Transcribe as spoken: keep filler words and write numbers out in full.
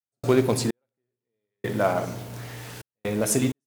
puede considerar que la, eh, la celita